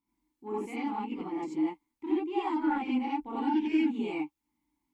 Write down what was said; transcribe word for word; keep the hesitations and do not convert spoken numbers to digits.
ஒரு சேலை வாங்கிட்டு வந்தாச்சுல திருப்தியே ஆக மாட்டேங்கிற புலம்பிக்கிட்டே இருக்கியே.